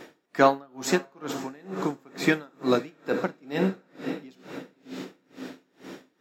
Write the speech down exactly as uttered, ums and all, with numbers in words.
que el negociat corresponent confecciona l'edicte pertinent i es